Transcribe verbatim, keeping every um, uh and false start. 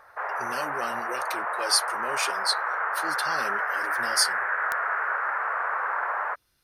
and now run Rocket Quest Promotions full-time out of Nelson.